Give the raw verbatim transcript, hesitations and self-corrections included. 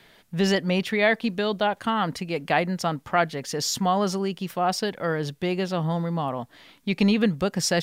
Visit matriarchy build dot com to get guidance on projects as small as a leaky faucet or as big as a home remodel. You can even book a session